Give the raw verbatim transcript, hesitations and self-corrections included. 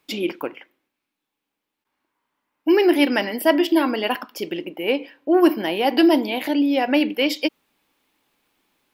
وجهي الكل. ومن غير ما ننسى باش نعمل رقبتي بالكدا ووذنيا دو مانيير اللي ما يبداش